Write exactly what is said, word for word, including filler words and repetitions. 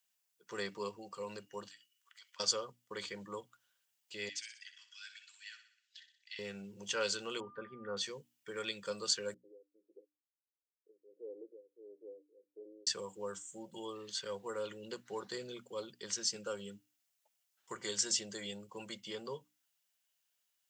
Por ahí puedes buscar un deporte. Porque pasa, por ejemplo, que en, muchas veces no le gusta el gimnasio, pero le encanta hacer actividad física. Entonces, él lo que hace es que va a jugar tenis, se va a jugar fútbol, se va a jugar algún deporte en el cual él se sienta bien. Porque él se siente bien compitiendo